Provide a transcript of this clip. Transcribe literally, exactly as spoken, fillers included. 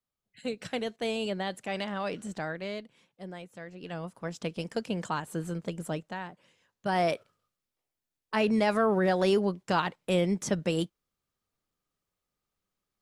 kind of thing. And that's kind of how it started. And I started, you know, of course, taking cooking classes and things like that. But I never really got into baking